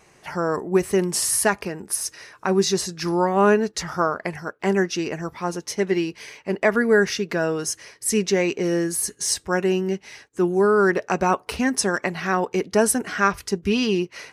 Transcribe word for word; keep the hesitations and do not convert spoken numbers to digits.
her within seconds. I was just drawn to her and her energy and her positivity. And everywhere she goes, C J is spreading the word about cancer and how it doesn't have to be